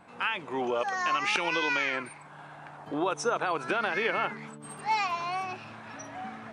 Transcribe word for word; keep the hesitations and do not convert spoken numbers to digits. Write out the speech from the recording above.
I grew up, and I'm showing little man what's up, how it's done out here, huh?